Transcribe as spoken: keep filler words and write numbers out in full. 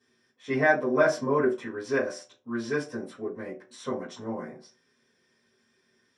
She had the less motive to resist. Resistance would make so much noise.